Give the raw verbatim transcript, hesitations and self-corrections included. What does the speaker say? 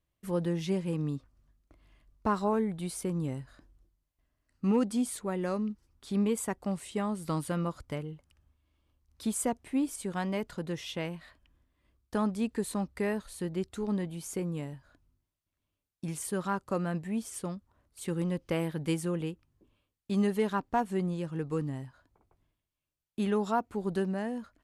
Livre de Jérémie. Parole du Seigneur. Maudit soit l'homme qui met sa confiance dans un mortel, qui s'appuie sur un être de chair, tandis que son cœur se détourne du Seigneur. Il sera comme un buisson sur une terre désolée, il ne verra pas venir le bonheur. Il aura pour demeure